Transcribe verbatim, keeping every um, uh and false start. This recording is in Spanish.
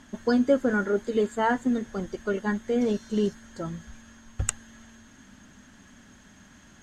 Como puente fueron reutilizadas en el puente colgante de Clifton.